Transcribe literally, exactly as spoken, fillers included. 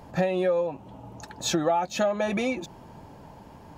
jalapeno, sriracha maybe.